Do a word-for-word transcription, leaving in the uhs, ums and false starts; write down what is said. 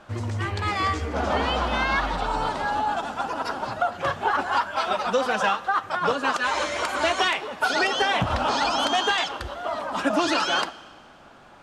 どうしました？どうしました？冷たい冷たい冷たい。あれどうしました？